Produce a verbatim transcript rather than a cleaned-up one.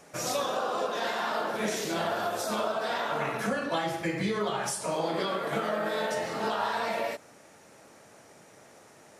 Slow down, Krishna, slow down. Or in current life, may be your last. All your current life.